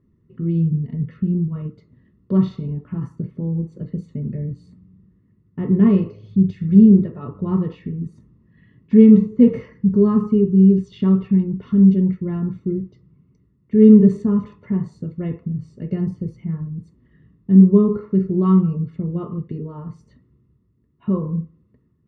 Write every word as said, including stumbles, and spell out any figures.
green and cream white, blushing across the folds of his fingers. At night, he dreamed about guava trees, dreamed thick, glossy leaves sheltering pungent round fruit, dreamed the soft press of ripeness against his hands, and woke with longing for what would be lost. Home,